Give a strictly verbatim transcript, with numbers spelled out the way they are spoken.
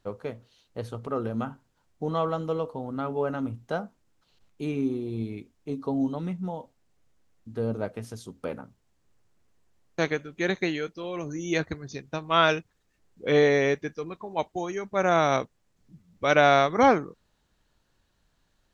Creo que esos problemas, uno hablándolo con una buena amistad y, y con uno mismo, de verdad que se superan. O sea, que tú quieres que yo todos los días que me sienta mal, eh, te tome como apoyo para, para hablarlo.